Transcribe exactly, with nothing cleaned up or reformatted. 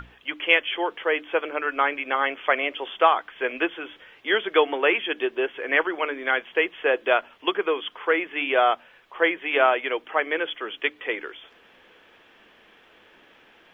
You can't short trade seven hundred ninety-nine financial stocks. And this is, years ago, Malaysia did this, and everyone in the United States said, uh, look at those crazy, uh, crazy, uh, you know, prime ministers, dictators.